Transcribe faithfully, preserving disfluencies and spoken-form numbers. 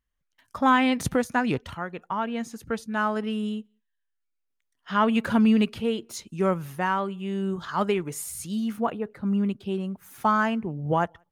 client's personality, your target audience's personality, how you communicate your value, how they receive what you're communicating. Find what